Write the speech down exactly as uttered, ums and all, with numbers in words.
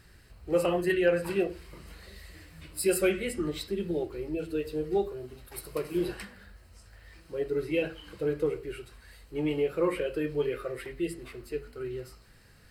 На самом деле я разделил все свои песни на четыре блока, и между этими блоками будут выступать люди, мои друзья, которые тоже пишут не менее хорошие, а то и более хорошие песни, чем те, которые я